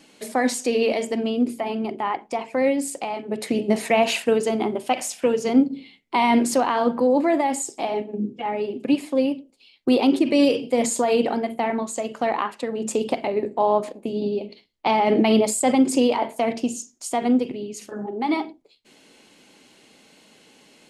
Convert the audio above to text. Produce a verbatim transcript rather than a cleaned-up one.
First day is the main thing that differs um, between the fresh frozen and the fixed frozen. Um, so I'll go over this um, very briefly. We incubate the slide on the thermal cycler after we take it out of the um, minus seventy at thirty-seven degrees for one minute.